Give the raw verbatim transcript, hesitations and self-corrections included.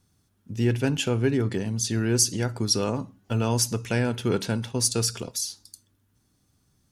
The adventure video game series Yakuza allows the player to attend hostess clubs.